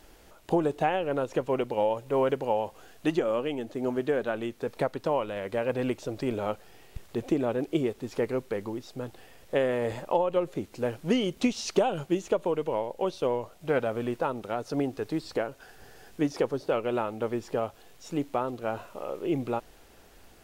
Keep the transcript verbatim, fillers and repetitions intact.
Proletärerna ska få det bra, då är det bra. Det gör ingenting om vi dödar lite kapitalägare, det liksom tillhör, det tillhör den etiska gruppegoismen. Eh, Adolf Hitler, vi tyskar, vi ska få det bra, och så dödar vi lite andra som inte är tyskar. Vi ska få större land och vi ska slippa andra inblandningar.